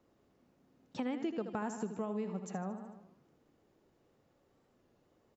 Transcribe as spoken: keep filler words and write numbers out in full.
Can I take a bus to Broadway Hotel?